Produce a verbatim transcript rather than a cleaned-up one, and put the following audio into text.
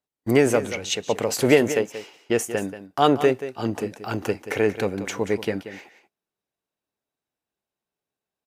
Nie zadłużać się, po prostu więcej. Jestem anty, anty, antykredytowym człowiekiem.